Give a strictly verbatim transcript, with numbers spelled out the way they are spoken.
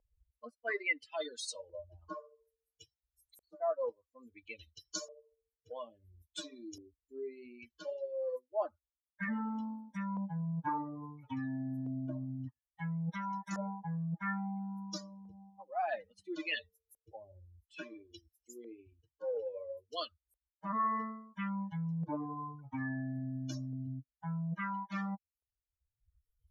Let's play the entire solo now. Start over from the beginning. One, two, three, four, one. Alright, let's do it again. One, two, three, four, one.